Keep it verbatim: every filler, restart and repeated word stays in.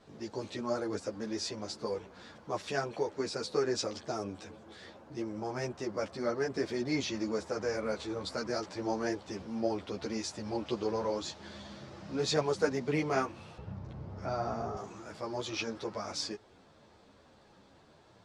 di continuare questa bellissima storia, ma a fianco a questa storia esaltante, di momenti particolarmente felici di questa terra, ci sono stati altri momenti molto tristi, molto dolorosi. Noi siamo stati prima ai famosi cento passi.